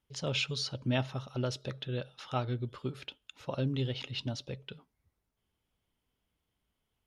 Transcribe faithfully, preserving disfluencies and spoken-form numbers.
Der Rechtsausschuss hat mehrfach alle Aspekte der Frage geprüft, vor allem die rechtlichen Aspekte.